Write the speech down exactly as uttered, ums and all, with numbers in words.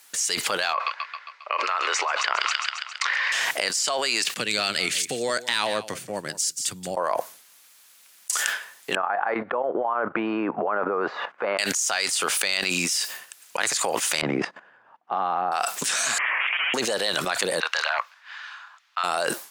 they put out, oh, not in this lifetime. And Sully is putting on a four-hour performance tomorrow. You know, I, I don't want to be one of those fan sites or fannies. I think it's called fannies. Uh, leave that in. I'm not going to edit that out. Uh,